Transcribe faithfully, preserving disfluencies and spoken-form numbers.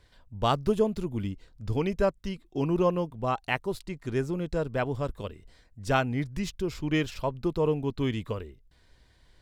বাদ্যযন্ত্রগুলি ধ্বনিতাত্ত্বিক অনুরণক বা acoustic resonator ব্যবহার করে, যা নির্দিষ্ট সুরের শব্দ তরঙ্গ তৈরি করে।